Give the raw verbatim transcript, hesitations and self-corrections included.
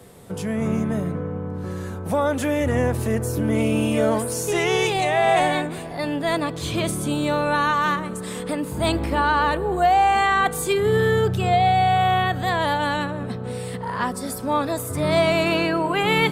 Dreaming, wondering if it's me you're seeing. And then I kiss your eyes and thank God we're together. I just wanna stay with